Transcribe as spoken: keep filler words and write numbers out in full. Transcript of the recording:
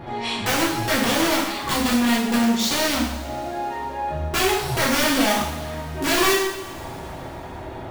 ولی خدایا اگه مرگم شه، ولی خدایا